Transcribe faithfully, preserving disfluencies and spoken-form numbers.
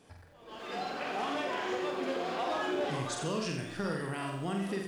The explosion occurred around one fifteen.